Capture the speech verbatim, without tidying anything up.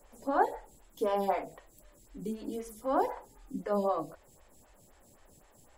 for cat. D is for dog.